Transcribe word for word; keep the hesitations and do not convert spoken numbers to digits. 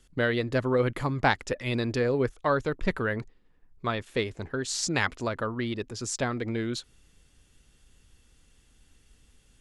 Marian Devereaux had come back to Annandale with Arthur Pickering. My faith in her snapped like a reed at this astounding news.